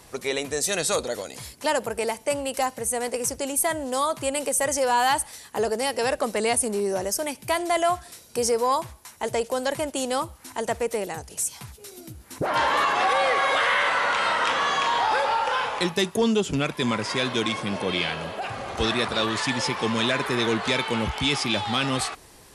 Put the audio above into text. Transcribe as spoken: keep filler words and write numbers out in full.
Porque la intención es otra, Connie. Claro, porque las técnicas precisamente que se utilizan no tienen que ser llevadas a lo que tenga que ver con peleas individuales. Un escándalo que llevó al taekwondo argentino al tapete de la noticia. El taekwondo es un arte marcial de origen coreano. Podría traducirse como el arte de golpear con los pies y las manos